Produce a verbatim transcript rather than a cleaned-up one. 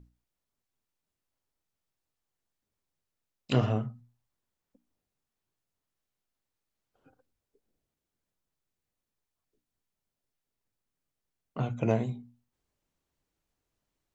Ajá. Ah, caray.